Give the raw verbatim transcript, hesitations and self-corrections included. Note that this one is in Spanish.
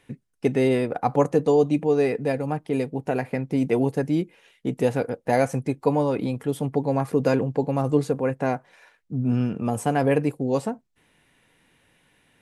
que te aporte todo tipo de, de aromas que le gusta a la gente y te gusta a ti y te, hace- te haga sentir cómodo e incluso un poco más frutal, un poco más dulce por esta mm, manzana verde y jugosa.